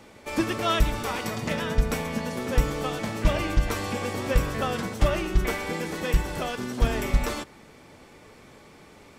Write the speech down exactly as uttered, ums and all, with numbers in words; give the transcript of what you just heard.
To the gun inside your hand, to the space gun way, to the space gun way, to the space gun way.